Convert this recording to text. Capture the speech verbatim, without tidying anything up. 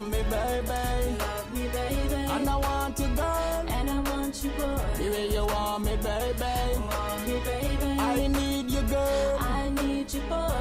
Me baby, love me baby, and I want you girl, and I want you boy, the way you want me baby, want me baby, I need you girl, I need you boy.